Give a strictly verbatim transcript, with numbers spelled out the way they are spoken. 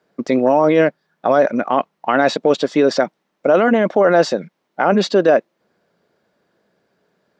something wrong here? Am I, aren't I supposed to feel this out? But I learned an important lesson. I understood that